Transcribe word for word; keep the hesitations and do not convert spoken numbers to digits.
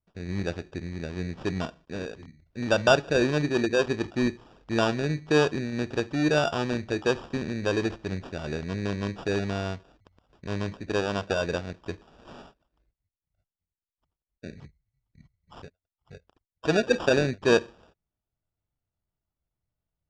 la Caterina, insomma, eh, la barca è una di quelle cose per cui la mente in metratura aumenta i testi in valore esponenziale, non, non, non c'è una... non, non si trova una sagra, ecco. Se me personalmente